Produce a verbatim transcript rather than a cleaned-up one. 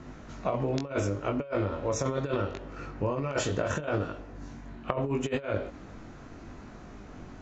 أبو مازن أبانا وسندنا، وناشد أخانا أبو جهاد